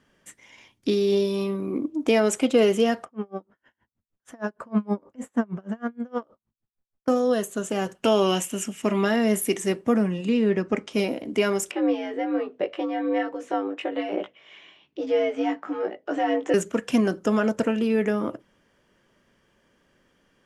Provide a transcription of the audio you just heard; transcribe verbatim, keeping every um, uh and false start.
Y digamos que yo decía como, o sea, cómo están basando todo esto, o sea, todo, hasta su forma de vestirse por un libro, porque digamos que a mí desde muy pequeña me ha gustado mucho leer. Y yo decía como, o sea, entonces, ¿por qué no toman otro libro